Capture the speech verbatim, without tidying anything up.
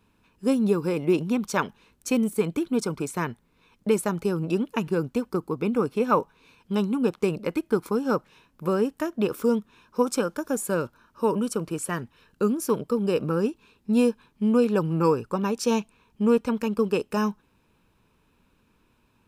gây nhiều hệ lụy nghiêm trọng trên diện tích nuôi trồng thủy sản. Để giảm thiểu những ảnh hưởng tiêu cực của biến đổi khí hậu, ngành nông nghiệp tỉnh đã tích cực phối hợp với các địa phương hỗ trợ các cơ sở, hộ nuôi trồng thủy sản ứng dụng công nghệ mới như nuôi lồng nổi có mái che, nuôi thâm canh công nghệ cao,